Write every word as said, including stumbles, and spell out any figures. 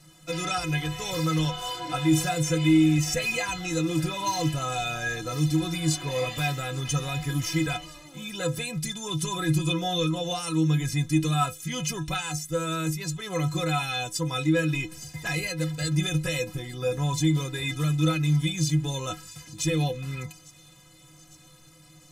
Duran che tornano a distanza di sei anni dall'ultima volta, e dall'ultimo disco. La band ha annunciato anche l'uscita il ventidue ottobre in tutto il mondo del nuovo album che si intitola Future Past. Si esprimono ancora, insomma, a livelli, dai, è, è divertente il nuovo singolo dei Duran Duran, Invisible. Dicevo,